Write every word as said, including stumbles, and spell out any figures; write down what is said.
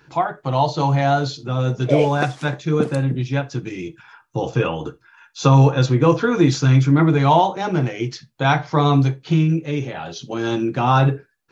park, but also has the, the dual aspect to it that it is yet to be fulfilled. So as we go through these things, remember they all emanate back from the king Ahaz when God